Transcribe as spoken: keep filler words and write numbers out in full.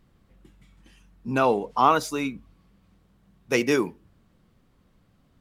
No, honestly, they do.